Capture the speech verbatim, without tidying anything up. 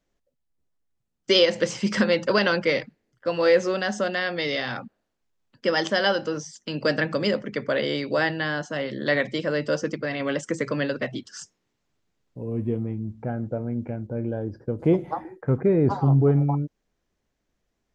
Sí, específicamente. Bueno, aunque como es una zona media que va al salado, entonces encuentran comida, porque por ahí hay iguanas, hay lagartijas, hay todo ese tipo de animales que se comen los gatitos. Oye, me encanta, me encanta Gladys. Creo que, creo que es un buen,